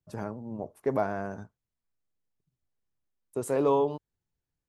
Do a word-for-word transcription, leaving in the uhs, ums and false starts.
chẳng hạn một cái bà, tôi sẽ luôn